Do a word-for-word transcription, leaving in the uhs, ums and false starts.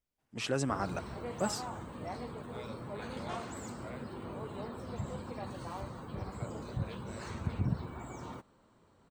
مش لازم اعلق. بس.